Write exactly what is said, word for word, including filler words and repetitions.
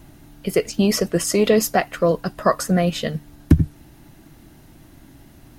is its use of the pseudospectral approximation.